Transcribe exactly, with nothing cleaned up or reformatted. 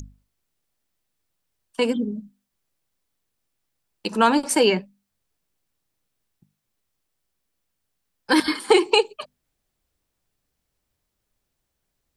Economics सही है।